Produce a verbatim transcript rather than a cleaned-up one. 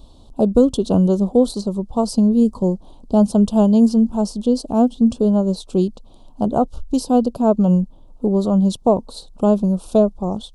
I bolted under the horses of a passing vehicle, down some turnings and passages, out into another street, and up beside the cabman, who was on his box, driving a fare past.